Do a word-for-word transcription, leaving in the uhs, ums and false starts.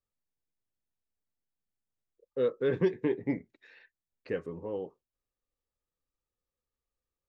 Kept him home.